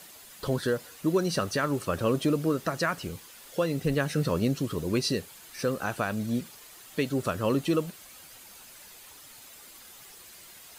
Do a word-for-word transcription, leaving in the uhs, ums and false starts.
同时，如果你想加入反潮流俱乐部的大家庭，欢迎添加生小音助手的微信生 F M 一，备注反潮流俱乐部。